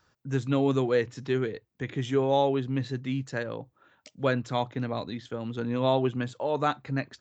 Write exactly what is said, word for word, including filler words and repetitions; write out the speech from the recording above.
there's no other way to do it, because you'll always miss a detail when talking about these films, and you'll always miss, oh, that connects